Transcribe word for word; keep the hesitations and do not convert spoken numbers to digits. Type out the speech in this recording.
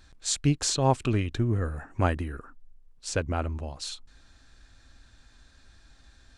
"Speak softly to her, my dear," said Madame Voss.